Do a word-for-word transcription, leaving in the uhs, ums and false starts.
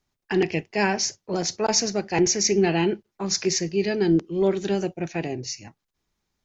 En aquest cas, les places vacants s'assignaran als qui seguiren en l'ordre de preferència.